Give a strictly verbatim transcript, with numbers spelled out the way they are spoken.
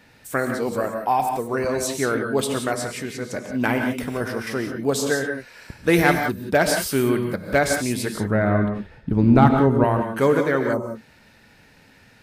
friends over at Off the Rails here in Worcester, Massachusetts at ninety Commercial Street, Worcester. They have the best food, the best music around. You will not go wrong. Go to their website.